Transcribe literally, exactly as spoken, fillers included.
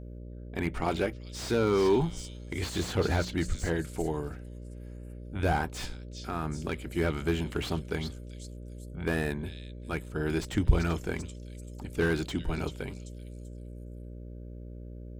any project. So I guess just sort of have to be prepared for that. Um, like if you have a vision for something, then like for this two point oh thing, if there is a two point oh thing,